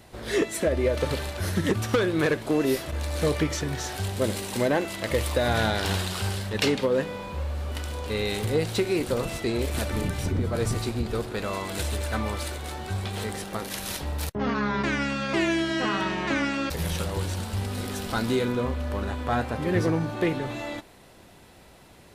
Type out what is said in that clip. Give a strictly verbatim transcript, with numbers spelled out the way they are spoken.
Sería todo, todo el mercurio. Todo píxeles. Bueno, como verán, acá está el trípode. Eh, es chiquito, sí, al principio parece chiquito, pero necesitamos expandir. Se cayó la bolsa. Expandirlo por las patas. Viene con un pelo.